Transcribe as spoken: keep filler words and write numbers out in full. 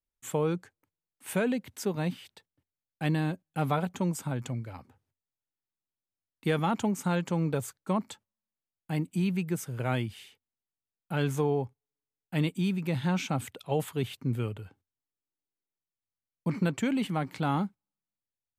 Volk völlig zu Recht eine Erwartungshaltung gab. Die Erwartungshaltung, dass Gott ein ewiges Reich, also eine ewige Herrschaft aufrichten würde. Und natürlich war klar,